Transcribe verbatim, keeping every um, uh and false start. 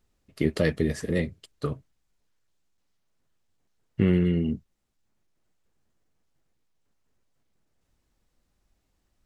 っていうタイプですよね、きっと。うん。